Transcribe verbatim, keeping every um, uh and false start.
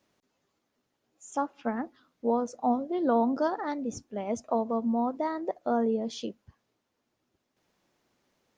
"Suffren" was only longer and displaced over more than the earlier ship.